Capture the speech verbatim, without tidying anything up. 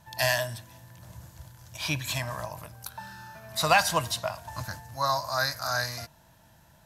and he became irrelevant. So that's what it's about. Okay. Well, I... I...